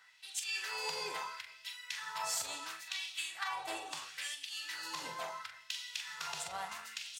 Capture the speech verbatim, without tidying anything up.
心爱的爱的一个你，传